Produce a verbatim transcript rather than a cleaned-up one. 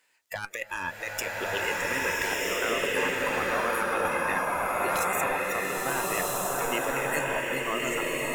การไปอ่านเนี่ยเก็บรายละเอียดจะไม่เหมือนกันเดี๋ยวเราไปอ่านก่อนเราก็ทำอะไรเนี่ยแล้วข้อสอบสำนวนมากเนี่ยมีประเด็นให้ตอบไม่น้อยกว่าสาม